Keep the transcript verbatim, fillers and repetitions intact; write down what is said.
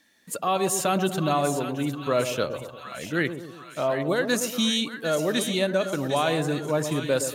It's obvious Sandro Tonali will leave Brescia. I agree. Uh, where does he uh, where does he end up, and why is it why is he the best